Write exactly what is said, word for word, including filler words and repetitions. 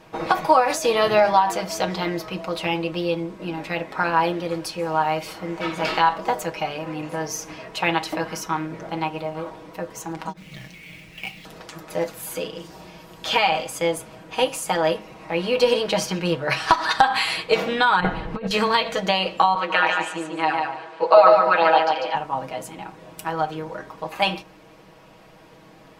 Of course, you know, there are lots of sometimes people trying to be in, you know, try to pry and get into your life and things like that, but that's okay. I mean, those, try not to focus on the negative, focus on the positive. Okay, let's see. Kay says, hey, Sally, are you dating Justin Bieber? If not, would you like to date all the guys you know? Or would I like to date out of all the guys I know? I love your work. Well, thank you.